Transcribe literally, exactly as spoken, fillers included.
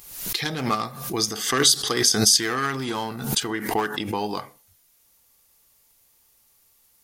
Kenema was the first place in Sierra Leone to report Ebola.